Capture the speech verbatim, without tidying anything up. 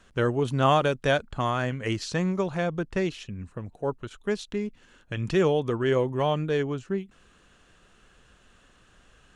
There was not at that time a single habitation from Corpus Christi until the Rio Grande was reached.